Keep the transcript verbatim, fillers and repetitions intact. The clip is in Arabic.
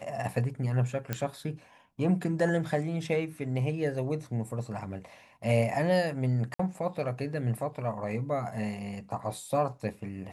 افادتني انا بشكل شخصي. يمكن ده اللي مخليني شايف ان هي زودت من فرص العمل. آه، انا من كام فترة كده، من فترة قريبة، آه، تعثرت في